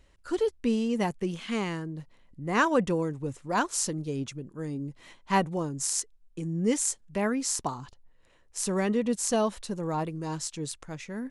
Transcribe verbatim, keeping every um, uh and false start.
Could it be that the hand, now adorned with Ralph's engagement ring, had once, in this very spot, surrendered itself to the riding master's pressure?